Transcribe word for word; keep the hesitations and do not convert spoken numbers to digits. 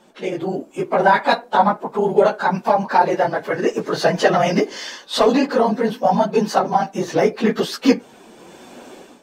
లేదు. ఇప్పటిదాకా తమ టూర్ కూడా కన్ఫర్మ్ కాలేదు అన్నటువంటిది ఇప్పుడు సంచలనమైంది. Saudi crown prince Mohammed bin Salman is likely to skip